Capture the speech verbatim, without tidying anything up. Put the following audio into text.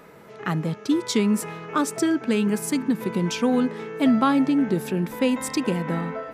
And their teachings are still playing a significant role in binding different faiths together.